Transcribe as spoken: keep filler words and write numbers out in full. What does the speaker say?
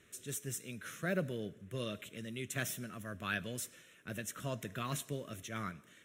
It's just this incredible book in the New Testament of our Bibles uh, that's called the Gospel of John.